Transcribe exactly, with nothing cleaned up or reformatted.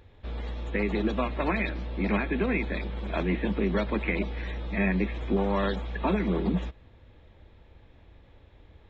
They, they live off the land. You don't have to do anything. Uh, they simply replicate and explore other moons.